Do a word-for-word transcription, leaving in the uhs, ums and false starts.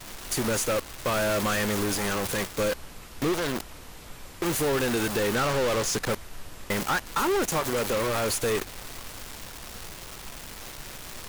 too messed up by uh, Miami losing, I don't think. But moving moving forward into the day, not a whole lot else to cover. I, I want to talk about the Ohio State